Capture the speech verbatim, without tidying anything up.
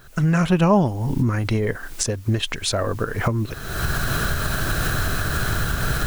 "Not at all, my dear," said Mister Sowerberry humbly.